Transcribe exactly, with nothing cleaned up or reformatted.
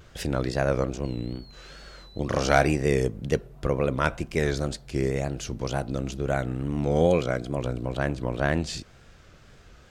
finalitzada doncs, un, un rosari de, de problemàtiques doncs, que han suposat doncs, durant molts anys, molts anys, molts anys, molts anys.